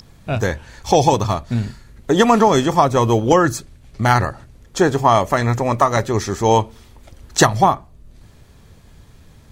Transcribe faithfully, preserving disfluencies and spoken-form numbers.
嗯、对，厚厚的哈。嗯，英文中有一句话叫做 "Words matter"， 这句话翻译成中文大概就是说，讲话